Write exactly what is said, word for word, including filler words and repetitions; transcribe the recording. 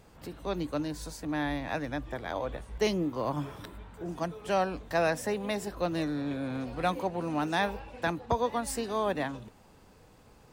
Chicos, ni con eso se me adelanta la hora. Tengo un control cada seis meses con el broncopulmonar, tampoco consigo hora.